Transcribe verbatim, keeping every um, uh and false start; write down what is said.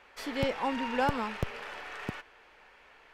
Il est en double homme.